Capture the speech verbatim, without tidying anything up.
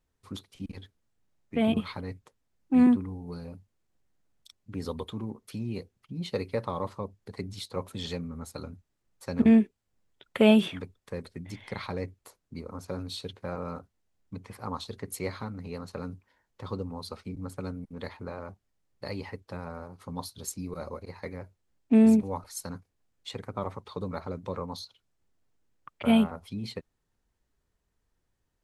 فلوس كتير، بيدوا له فاهم. رحلات، بيدوا امم. له، بيظبطوا له في في شركات اعرفها بتدي اشتراك في الجيم مثلا سنوي. امم. اوكي. بت بتديك رحلات، بيبقى مثلا الشركة متفقة مع شركة سياحة ان هي مثلا تاخد الموظفين مثلا رحلة لأي حتة في مصر، سيوة أو أي حاجة، امم. أسبوع في السنة. شركات أعرفها بتاخدهم رحلات بره مصر. اوكي. ففي